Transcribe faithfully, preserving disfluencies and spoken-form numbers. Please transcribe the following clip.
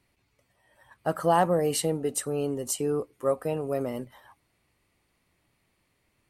A collaboration between the two Broken Women